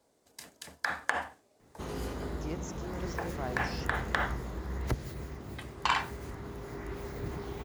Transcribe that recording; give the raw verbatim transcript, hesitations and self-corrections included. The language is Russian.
детские развивающие